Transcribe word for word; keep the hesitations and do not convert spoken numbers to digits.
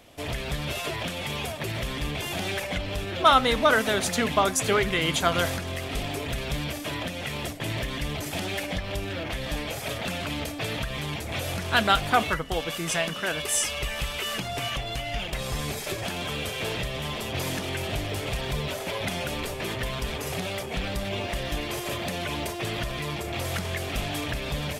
Mommy, what are those two bugs doing to each other? I'm not comfortable with these end credits.